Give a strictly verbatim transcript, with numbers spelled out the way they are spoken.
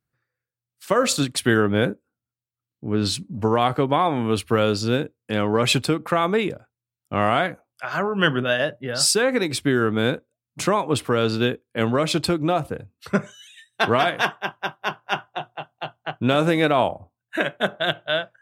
First experiment was Barack Obama was president and Russia took Crimea. All right. I remember that. Yeah. Second experiment, Trump was president and Russia took nothing. Right? Nothing at all.